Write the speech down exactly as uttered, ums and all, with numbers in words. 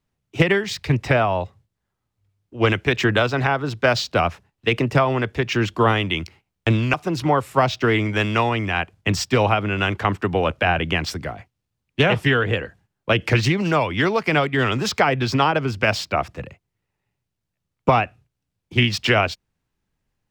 hitters can tell when a pitcher doesn't have his best stuff. They can tell when a pitcher's grinding. And nothing's more frustrating than knowing that and still having an uncomfortable at bat against the guy. Yeah. If you're a hitter. Like, because you know, you're looking out, you're going, this guy does not have his best stuff today. But he's just